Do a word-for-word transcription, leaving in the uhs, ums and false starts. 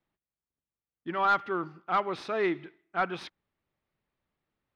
You know, after I was saved, I discovered